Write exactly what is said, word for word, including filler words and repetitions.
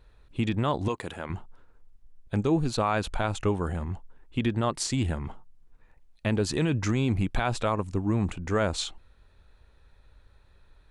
He did not look at him, and though his eyes passed over him, he did not see him, and as in a dream he passed out of the room to dress.